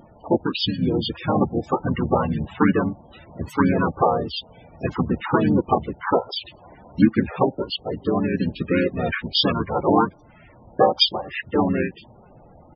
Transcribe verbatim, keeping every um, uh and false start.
corporate C E Os accountable for undermining freedom and free enterprise and for betraying the public trust. You can help us by donating today at national center dot org backslash donate.